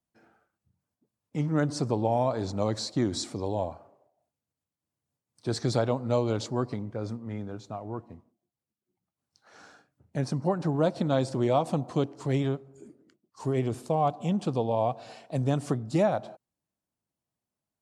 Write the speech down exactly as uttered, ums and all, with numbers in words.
Ignorance of the law is no excuse for the law. Just because I don't know that it's working doesn't mean that it's not working. And it's important to recognize that we often put creative, creative thought into the law and then forget